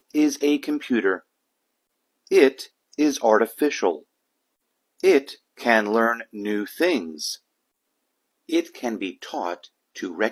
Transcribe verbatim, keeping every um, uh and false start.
is a computer. It is artificial. It can learn new things. It can be taught to recognize